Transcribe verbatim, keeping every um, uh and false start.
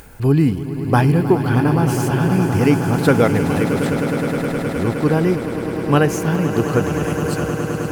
भोलि बाहिरको खानामा साह्रै धेरै खर्च गर्ने भएको छ। यो कुराले मलाई साह्रै दुःख दिइरहेको छ।